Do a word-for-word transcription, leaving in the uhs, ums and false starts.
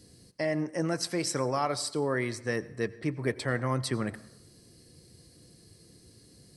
And and let's face it, a lot of stories that, that people get turned on to when it